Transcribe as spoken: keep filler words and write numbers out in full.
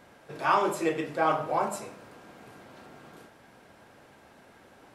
The balancing had been found wanting.